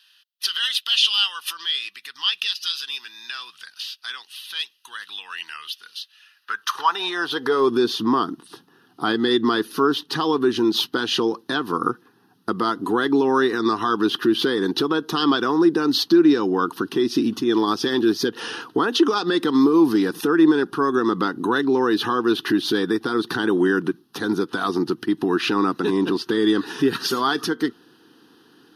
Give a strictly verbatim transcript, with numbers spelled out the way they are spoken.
It's a very special hour for me because my guest doesn't even know this. I don't think Greg Laurie knows this. But twenty years ago this month, I made my first television special ever about Greg Laurie and the Harvest Crusade. Until that time, I'd only done studio work for K C E T in Los Angeles. He said, why don't you go out and make a movie, a thirty-minute program about Greg Laurie's Harvest Crusade? They thought it was kind of weird that tens of thousands of people were showing up in Angel Stadium. Yes. So I took a